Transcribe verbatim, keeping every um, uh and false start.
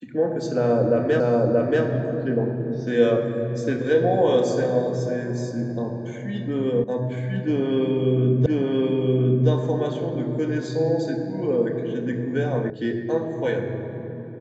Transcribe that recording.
Typiquement que c'est la la mère la la mère de toutes les langues. C'est, heu, c'est vraiment, heu, c'est un c'est c'est un puits de un puits de de d'informations, de connaissances et tout, heu, que j'ai découvert avec qui est incroyable.